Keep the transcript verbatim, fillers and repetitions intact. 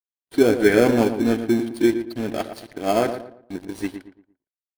Zu erwärmen auf hundertfünfzig bis hundertachtzig Grad, damit es sich